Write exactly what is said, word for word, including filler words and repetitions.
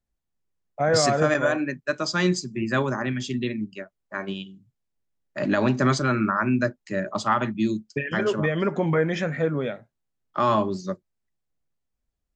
ايوه بس الفرق بقى عارفها. ان الداتا ساينس بيزود عليه ماشين ليرنينج يعني يعني لو انت مثلا عندك اسعار البيوت حاجه بيعملوا شبه كده. بيعملوا كومباينيشن حلو يعني. اه بالظبط.